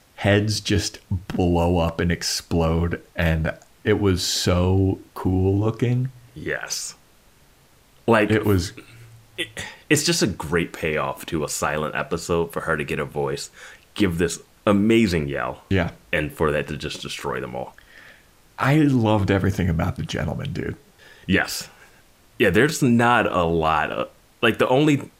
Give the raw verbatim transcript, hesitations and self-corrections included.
heads just blow up and explode, and it was so cool looking. Yes. Like, it was... It, it's just a great payoff to a silent episode for her to get a voice, give this amazing yell, yeah, and for that to just destroy them all. I loved everything about the gentleman, dude. Yes. Yeah, there's not a lot of... Like, the only